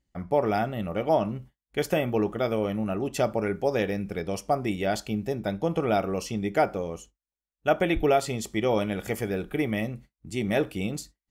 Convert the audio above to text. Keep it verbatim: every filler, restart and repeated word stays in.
en Portland, en Oregón, que está involucrado en una lucha por el poder entre dos pandillas que intentan controlar los sindicatos. La película se inspiró en el jefe del crimen, Jim Elkins,